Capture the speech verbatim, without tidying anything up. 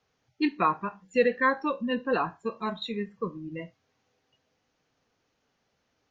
Il Papa si è recato nel palazzo arcivescovile.